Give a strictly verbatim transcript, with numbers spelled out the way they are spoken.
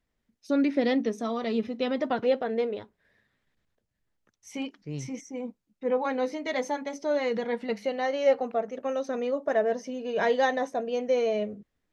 Son diferentes ahora y efectivamente a partir de pandemia. Sí, Sí, sí, sí. Pero bueno, es interesante esto de, de reflexionar y de compartir con los amigos para ver si hay ganas también de,